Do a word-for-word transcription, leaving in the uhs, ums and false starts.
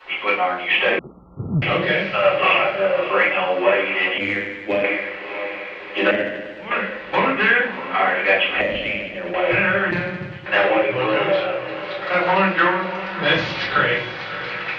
He's putting our new state. Okay. Uh, like, uh, bring on Wade in here. Wade. You know? What, dude? Alright, I got you patched in here, Wade. Yeah, yeah. That Wade was. That morning, Jordan. That's great.